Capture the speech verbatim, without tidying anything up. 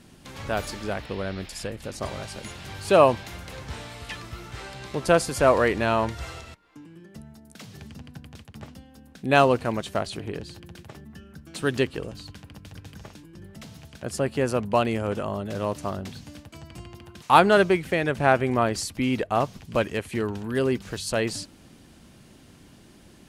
That's exactly what I meant to say, if that's not what I said. So, we'll test this out right now. Now look how much faster he is. It's ridiculous. It's like he has a bunny hood on at all times. I'm not a big fan of having my speed up, but if you're really precise